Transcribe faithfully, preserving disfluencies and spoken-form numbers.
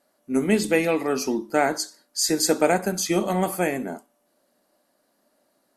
Només veia els resultats sense parar atenció en la feina.